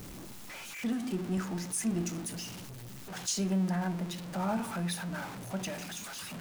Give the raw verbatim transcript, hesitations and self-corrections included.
Хэрвээ тэднийх үлдсэн гэж үзвэл учрыг нь наандаж доорх хоёр санаа ухаж ойлгож болох юм.